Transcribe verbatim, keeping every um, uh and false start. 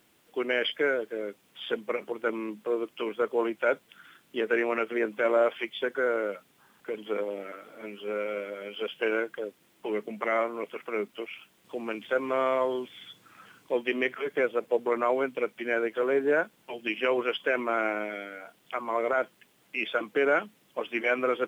coneix que, que sempre portem productes de qualitat i ja tenim una clientela fixa que, que ens, ens, ens espera que pugui comprar els nostres productes. Comencem els, el dimecres, que és a Poble Nou, entre Pineda i Calella. El dijous estem a, a Malgrat i Sant Pere. Els divendres a